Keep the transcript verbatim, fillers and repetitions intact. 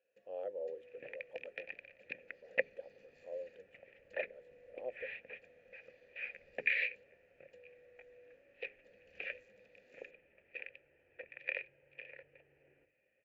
I've always been a Republican. Government politics, often.